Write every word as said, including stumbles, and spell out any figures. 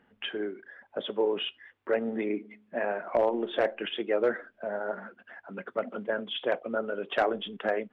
to, I suppose, bring the uh, all the sectors together, uh, and the commitment then stepping in at a challenging time